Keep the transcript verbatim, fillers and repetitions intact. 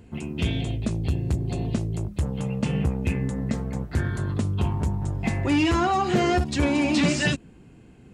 We all have dreams.